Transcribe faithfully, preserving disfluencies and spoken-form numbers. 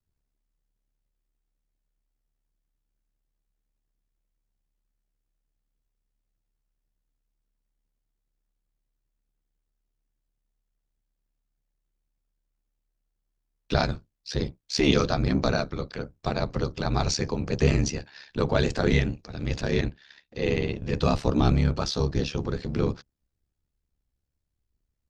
Claro, sí. Sí, o también para, procl- para proclamarse competencia, lo cual está bien, para mí está bien. Eh, de todas formas, a mí me pasó que yo, por ejemplo,